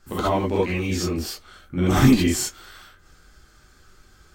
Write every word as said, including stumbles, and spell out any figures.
for the comic book in Easons in the nineties.